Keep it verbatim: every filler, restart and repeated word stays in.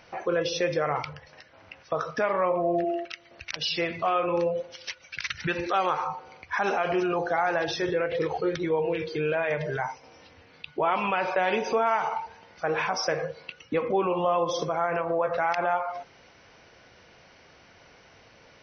يأكل الشجرة فاغتره الشيطان بالطمع هل أدلك على شجرة الخلد وملك لا يبلى. وأما ثالثها فالحسد. يقول الله سبحانه وتعالى